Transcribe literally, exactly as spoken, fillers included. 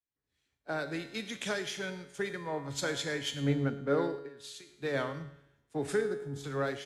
Uh, the Education Freedom of Association Amendment Bill is set down for further consideration